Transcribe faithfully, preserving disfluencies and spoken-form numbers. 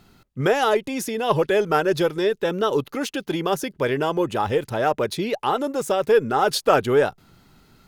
મેં આઈ. T. સી.ના hotel મેનેજરને તેમના ઉત્કૃષ્ટ ત્રિમાસિક પરિણામો જાહેર થયા પછી આનંદ સાથે નાચતા જોયા.